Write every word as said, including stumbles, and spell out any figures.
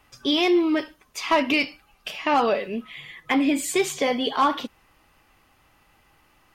Ian McTaggart Cowan, and his sister, the architect.